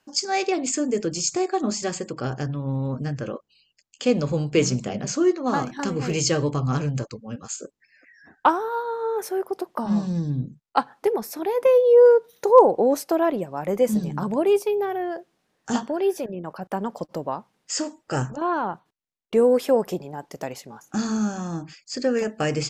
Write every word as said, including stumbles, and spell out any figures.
こっちのエリアに住んでると自治体からのお知らせとか、あのーなんだろう、県のホームページみたいな、そういうのはいは多分フはいはい。リジア語版があるんだと思います。ああ、そういうことうか。ん。あ、でもそれで言うと、オーストラリアはあれですね、アうん。ボリジナル、アあ、ボリジニの方の言葉そっか。は、両表記になってたりします。ああ、それはやっぱあれでし